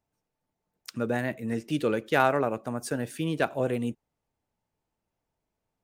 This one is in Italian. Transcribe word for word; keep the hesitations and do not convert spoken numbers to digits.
Va bene? Nel titolo è chiaro, la rottamazione è finita, ora ini